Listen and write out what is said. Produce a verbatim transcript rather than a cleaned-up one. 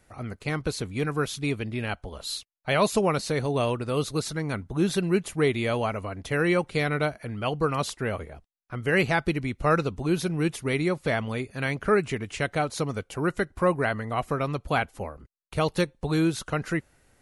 on the campus of University of Indianapolis. I also want to say hello to those listening on Blues and Roots Radio out of Ontario, Canada, and Melbourne, Australia. I'm very happy to be part of the Blues and Roots Radio family, and I encourage you to check out some of the terrific programming offered on the platform. Celtic, blues, country,